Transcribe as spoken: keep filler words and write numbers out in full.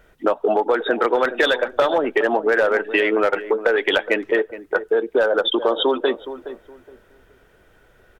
nos convocó el centro comercial, acá estamos y queremos ver a ver si hay una respuesta de que la gente se acerque, haga la, su consulta y